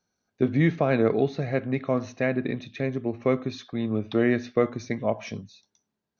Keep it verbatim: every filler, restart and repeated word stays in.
The viewfinder also had Nikon's standard interchangeable focus screen with various focusing options.